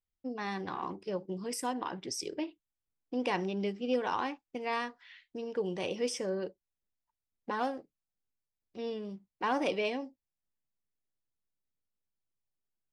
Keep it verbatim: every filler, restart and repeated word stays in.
mà nó kiểu cũng hơi soi mói một chút xíu ấy, mình cảm nhận được cái điều đó ấy, nên ra mình cũng thấy hơi sợ. Báo ừ, báo có thấy về không?